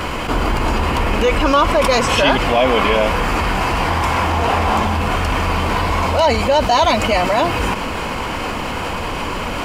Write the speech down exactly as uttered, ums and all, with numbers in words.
Did it come off that guy's truck? Sheet of plywood, yeah. Well, you got that on camera.